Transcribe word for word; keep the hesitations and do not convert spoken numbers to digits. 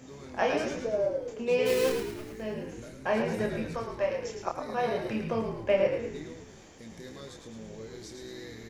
I use the nail sense. I use the people pets. Why the people pets?